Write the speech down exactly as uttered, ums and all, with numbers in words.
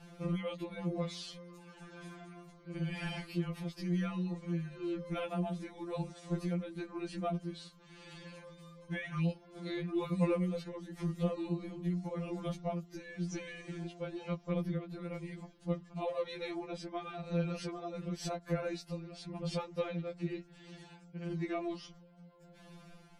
Arriba tu de uvas. Aquí han fastidiado el plan a más de uno, especialmente lunes y martes. Pero eh, luego la verdad es que hemos disfrutado de un tiempo en algunas partes de España prácticamente veraniego. Bueno, ahora viene una semana, la semana de resaca, esto de la Semana Santa, en la que, eh, digamos,